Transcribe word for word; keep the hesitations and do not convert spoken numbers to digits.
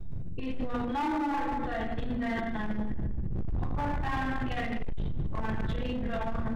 It was no more than in the overtime carriage or tree ground